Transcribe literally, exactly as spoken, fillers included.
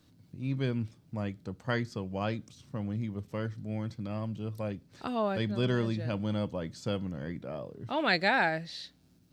even like the price of wipes from when he was first born to now, I'm just like, oh, I they literally imagine. have went up like seven or eight dollars. Oh my gosh!